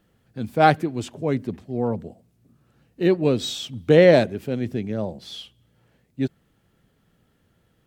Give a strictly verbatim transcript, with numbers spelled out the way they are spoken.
In fact, it was quite deplorable. It was bad, if anything else.